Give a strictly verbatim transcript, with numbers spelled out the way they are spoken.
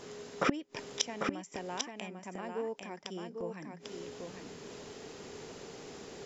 crepe chana masala and tamago kake gohan.